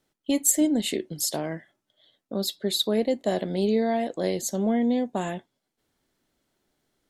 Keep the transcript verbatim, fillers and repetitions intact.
He had seen the shooting star, and was persuaded that a meteorite lay somewhere nearby.